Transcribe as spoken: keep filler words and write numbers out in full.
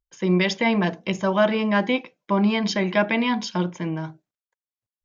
zein beste hainbat ezaugarriengatik ponien sailkapenean sartzen da.